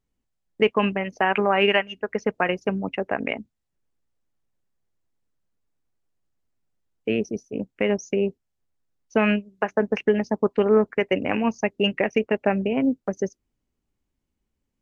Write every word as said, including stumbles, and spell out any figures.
de compensarlo. Hay granito que se parece mucho también. Sí, sí, sí, pero sí, son bastantes planes a futuro los que tenemos aquí en casita también, pues es